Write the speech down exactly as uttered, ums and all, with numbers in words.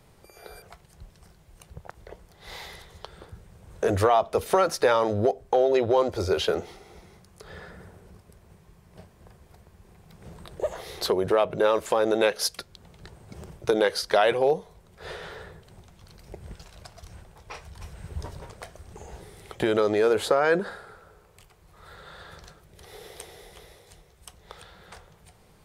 and drop the fronts down only one position. So we drop it down, find the next, the next guide hole. Do it on the other side.